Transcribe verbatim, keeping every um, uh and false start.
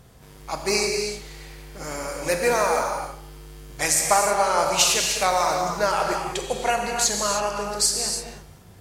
aby nebyla bezbarvá, vyšeptalá, nudná, aby to opravdu přemáhala tento svět.